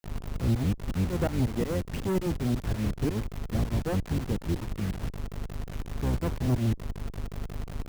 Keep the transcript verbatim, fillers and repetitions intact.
해당에게 피해를 주는 단어를 영어로 하는 것이 있습니다. 그래서 부모님